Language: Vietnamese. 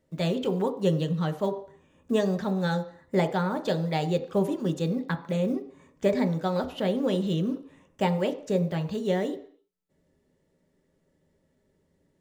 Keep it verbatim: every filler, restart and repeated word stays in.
để Trung Quốc dần dần hồi phục. Nhưng không ngờ lại có trận đại dịch covid mười chín ập đến, trở thành con lốc xoáy nguy hiểm, càn quét trên toàn thế giới.